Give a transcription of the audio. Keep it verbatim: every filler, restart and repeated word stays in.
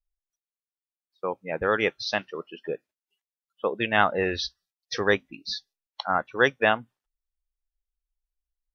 So yeah, they're already at the center, which is good. So what we'll do now is to rig these. Uh, to rig them,